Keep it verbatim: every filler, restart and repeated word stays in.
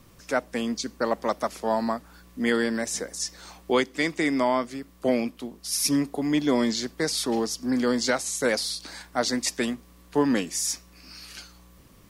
que atende pela plataforma Meu I N S S. oitenta e nove vírgula cinco milhões de pessoas, milhões de acessos a gente tem por mês.